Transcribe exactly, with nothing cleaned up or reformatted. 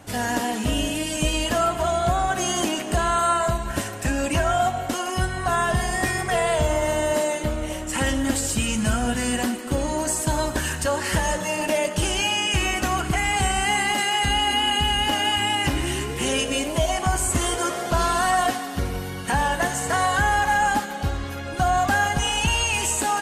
다 잃어버릴까 두려운 마음에 살며시 너를 안고서 저 하늘에 기도해. Baby never say goodbye. 단 한 사람